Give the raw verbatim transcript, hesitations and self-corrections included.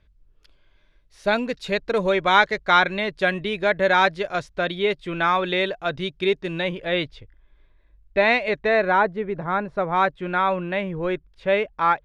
सङ्घ क्षेत्र होयबाक कारणेँ चण्डीगढ़ राज्य स्तरीय चुनाव लेल अधिकृत नहि अछि, तेँ एतय राज्य विधानसभा चुनाव नहि होइत छै आ